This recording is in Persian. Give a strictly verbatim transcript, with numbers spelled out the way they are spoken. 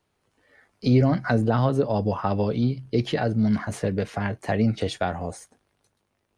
ایران از لحاظ آب و هوایی یکی از منحصر به فردترین کشورهاست.